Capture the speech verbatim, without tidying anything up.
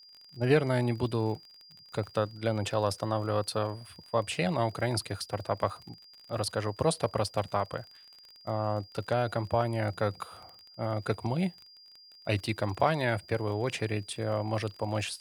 Наверное, не буду как-то для начала останавливаться в- вообще на украинских стартапах. Расскажу просто про стартапы. А, Такая компания, как, а, как мы, I T-компания, в первую очередь э, может помочь